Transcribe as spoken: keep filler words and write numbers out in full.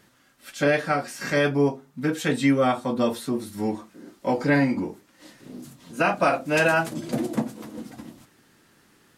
w Czechach z Chebu wyprzedziła hodowców z dwóch okręgów. Za partnera